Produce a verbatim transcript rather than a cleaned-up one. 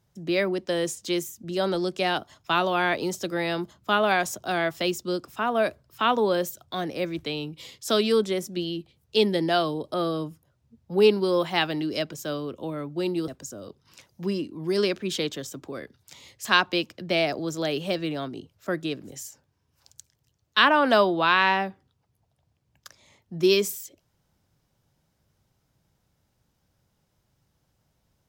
bear with us. Just be on the lookout. Follow our Instagram. Follow our, our Facebook. Follow follow us on everything. So you'll just be in the know of when we'll have a new episode or when you'll episode. We really appreciate your support. Topic that was laid heavy on me, forgiveness. I don't know why this